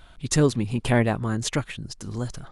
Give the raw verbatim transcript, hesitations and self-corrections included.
He tells me he carried out my instructions to the letter.